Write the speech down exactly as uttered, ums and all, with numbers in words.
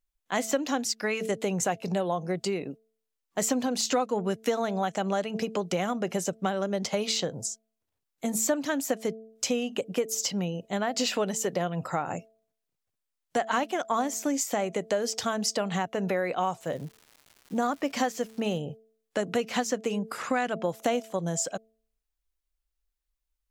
I sometimes grieve the things I can no longer do. I sometimes struggle with feeling like I'm letting people down because of my limitations. And sometimes the fatigue gets to me and I just want to sit down and cry. But I can honestly say that those times don't happen very often, not because of me, but because of the incredible faithfulness of